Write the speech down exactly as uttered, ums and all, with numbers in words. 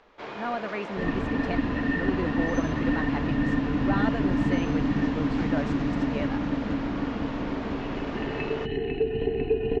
No other reason than discontent, a little bit of boredom and a bit of unhappiness, rather than seeing we can work through those things together.